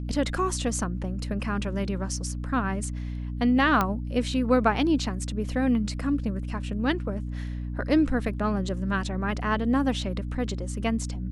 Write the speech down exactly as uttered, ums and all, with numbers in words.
It had cost her something to encounter Lady Russell's surprise, and now, if she were by any chance to be thrown into company with Captain Wentworth, her imperfect knowledge of the matter might add another shade of prejudice against him.